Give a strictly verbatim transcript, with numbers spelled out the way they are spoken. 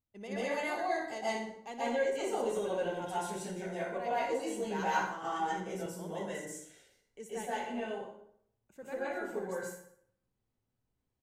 It may, it may or may not work, and, and, and, and there is always a little bit of imposter syndrome there, but what I always lean back on in those moments is that, is that you know, for better or for worse,